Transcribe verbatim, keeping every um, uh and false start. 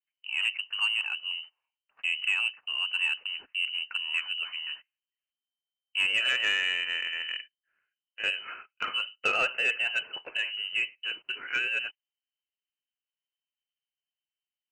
يجب خشعكم لتعود وضعكم يجب النعمة منه